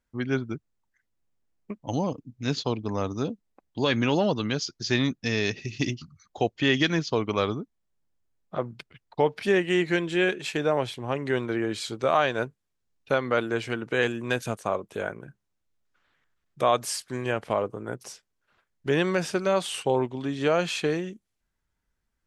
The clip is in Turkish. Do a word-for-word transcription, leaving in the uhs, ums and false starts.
Bilirdi. Ama ne sorgulardı? Ulan emin olamadım ya. S- Senin e, kopya Ege ne sorgulardı? Abi, kopya Ege ilk önce şeyden başlayayım. Hangi yönleri geliştirdi? Aynen. Tembelliğe şöyle bir el net atardı yani. Daha disiplinli yapardı net. Benim mesela sorgulayacağı şey